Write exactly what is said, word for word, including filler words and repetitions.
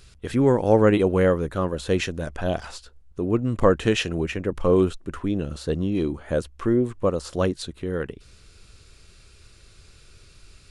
If you were already aware of the conversation that passed, the wooden partition which interposed between us and you has proved but a slight security.